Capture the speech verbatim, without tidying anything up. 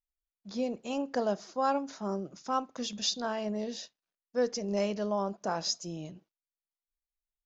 Gjin inkelde foarm fan famkesbesnijenis wurdt yn Nederlân tastien.